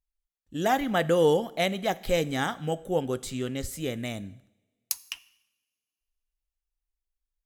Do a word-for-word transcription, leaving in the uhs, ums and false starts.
Larry Madowo en ja Kenya mokwongo tiyo ne C N N.